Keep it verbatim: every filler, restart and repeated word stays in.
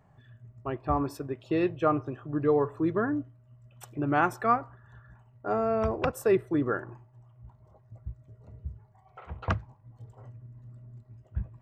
Mike Thomas said the kid. Jonathan Huberdeau or Fleaburn. And the mascot, uh, let's say Fleaburn.